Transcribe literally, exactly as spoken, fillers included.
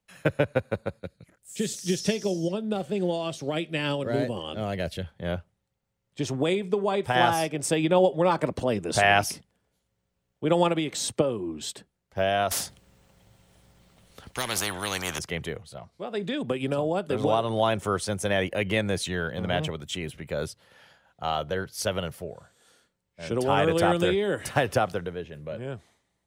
just just take a one nothing loss right now and right. move on. Oh, I got you. Yeah. Just wave the white Pass. flag and say, you know what, we're not going to play this Pass. week. We don't want to be exposed. Pass. Problem is they really need this game too. So well, they do, but you know what? There's a lot on the line for Cincinnati again this year in the mm-hmm. matchup with the Chiefs because uh, they're seven and four. Should have won earlier in the year. Tied atop their division, but yeah.